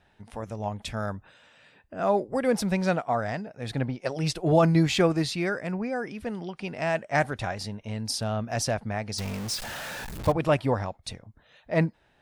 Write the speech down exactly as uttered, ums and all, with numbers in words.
for the long term. Now, we're doing some things on our end. There's going to be at least one new show this year, and we are even looking at advertising in some S F magazines, but we'd like your help too. And